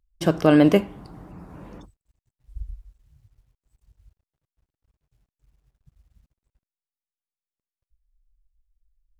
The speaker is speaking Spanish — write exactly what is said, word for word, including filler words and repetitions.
actualmente?